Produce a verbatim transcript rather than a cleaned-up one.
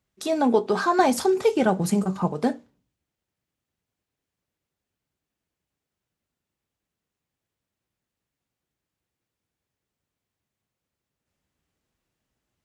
느끼는 것도 하나의 선택이라고 생각하거든?